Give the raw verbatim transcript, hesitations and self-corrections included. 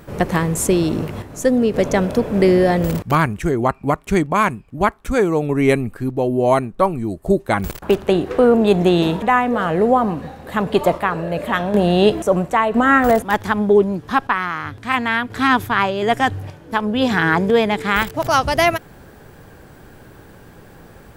ประธานสี่ซึ่งมีประจำทุกเดือนบ้านช่วยวัดวัดช่วยบ้านวัดช่วยโรงเรียนคือบวรต้องอยู่คู่กันปิติปลื้มยินดีได้มาร่วมทำกิจกรรมในครั้งนี้สมใจมากเลยมาทำบุญผ้าป่าค่าน้ำค่าไฟแล้วก็ทำวิหารด้วยนะคะพวกเราก็ได้มา